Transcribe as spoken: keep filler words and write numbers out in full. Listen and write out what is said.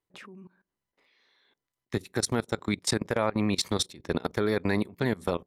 Teďka jsme v takové centrální místnosti. Ten ateliér není úplně velký,